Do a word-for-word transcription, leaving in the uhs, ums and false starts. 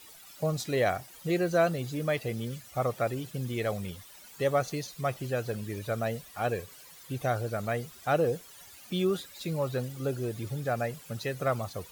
भन्सलेआ नैरोजा नैजि मायथाइनि भारतारि हिन्दी रावनि देबाशिष माखीजाजों लिरजानाय आरो दिथा होजानाय आरो पियुष सिंहजों लोगो दिहुनजानाय मोनसे ड्रामा सावथुन।